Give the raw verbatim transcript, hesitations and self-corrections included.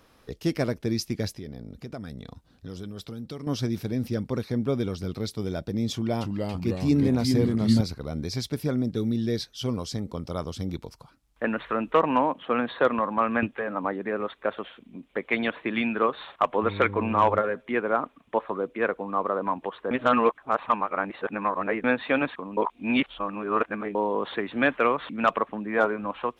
¿Qué características tienen? ¿Qué tamaño? Los de nuestro entorno se diferencian, por ejemplo, de los del resto de la península, que tienden a ser más grandes. Especialmente humildes son los encontrados en Guipúzcoa. En nuestro entorno suelen ser normalmente, en la mayoría de los casos, pequeños cilindros, a poder ser con una obra de piedra, pozo de piedra con una obra de mampostería. Más grandes de dimensiones, con un nicho de seis metros y una profundidad de unos ocho.